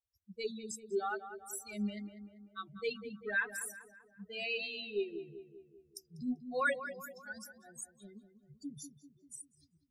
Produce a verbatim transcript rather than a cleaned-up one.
They use blood, semen, um, they do grafts, they do organ transplants, and